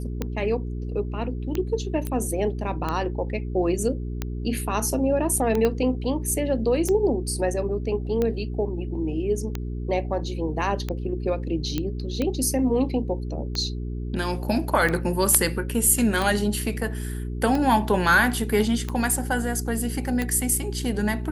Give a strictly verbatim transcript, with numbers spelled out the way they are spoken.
porque aí eu, eu paro tudo que eu estiver fazendo, trabalho, qualquer coisa, e faço a minha oração. É meu tempinho que seja dois minutos, mas é o meu tempinho ali comigo mesmo, né, com a divindade, com aquilo que eu acredito. Gente, isso é muito importante. Não, concordo com você, porque senão a gente fica tão automático e a gente começa a fazer as coisas e fica meio que sem sentido, né?